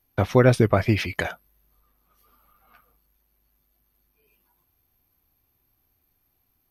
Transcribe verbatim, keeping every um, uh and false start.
afueras de Pacífica.